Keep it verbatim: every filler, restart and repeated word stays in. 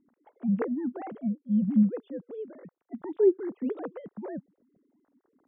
and gives your bread an even richer flavor, especially for a treat like this with